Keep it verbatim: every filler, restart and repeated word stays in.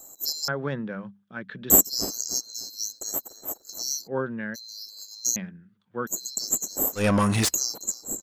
My window, I could just ordinary man work among his